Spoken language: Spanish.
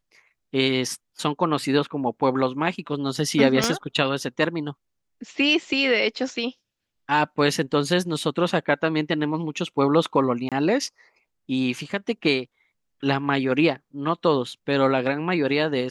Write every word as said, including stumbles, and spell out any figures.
Es- son conocidos como pueblos mágicos. No sé si habías Ujú. escuchado ese término. Sí, sí, de hecho sí. Ah, pues entonces nosotros acá también tenemos muchos pueblos coloniales y fíjate que la mayoría, no todos, pero la gran mayoría de